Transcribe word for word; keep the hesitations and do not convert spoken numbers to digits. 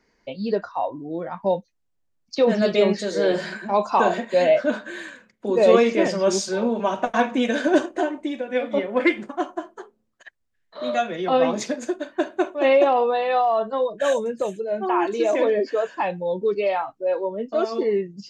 便宜的烤炉，然后就地就是烧烤，对，捕捉一点什么食物嘛，当地的当地的那种野味嘛。应该没有吧、呃、我觉得没有没有，那我那我们总不能打猎或者说采蘑菇这样，对，我们就是